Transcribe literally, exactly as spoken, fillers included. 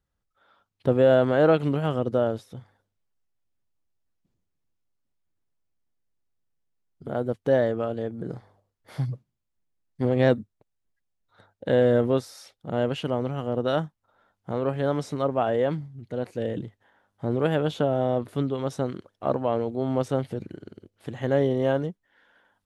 طب يا ما ايه رايك نروح الغردقه يا اسطى؟ لا ده بتاعي بقى العيب ده. بجد. آه بص آه يا باشا، لو هنروح الغردقه هنروح لنا مثلا اربع ايام ثلاث ليالي. هنروح يا باشا فندق مثلا اربع نجوم مثلا في ال... في الحنين يعني.